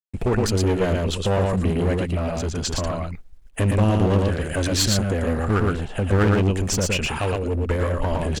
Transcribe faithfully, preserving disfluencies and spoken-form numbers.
importance of the event was far from being recognized at this time, and Bob Loveday, as he sat there and heard it, had very little conception how it would bear upon his